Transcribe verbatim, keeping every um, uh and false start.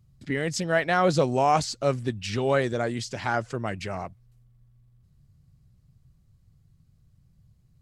experiencing right now is a loss of the joy that I used to have for my job.